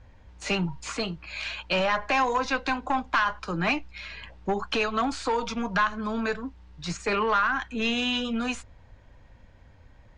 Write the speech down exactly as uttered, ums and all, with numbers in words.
Sim, sim. É, até hoje eu tenho contato, né? Porque eu não sou de mudar número de celular e no